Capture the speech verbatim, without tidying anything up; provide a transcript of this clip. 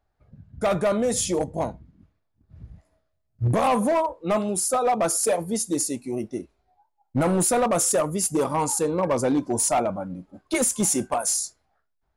Kagame surprend. Bravo, na musala ba service de sécurité. Na musala ba service de renseignement bazali ko sala bandeko. Qu'est-ce qui se passe?